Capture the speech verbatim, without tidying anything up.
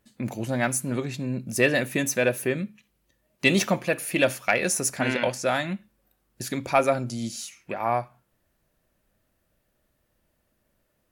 im Großen und Ganzen wirklich ein sehr, sehr empfehlenswerter Film, der nicht komplett fehlerfrei ist, das kann mhm. ich auch sagen. Es gibt ein paar Sachen, die ich, ja,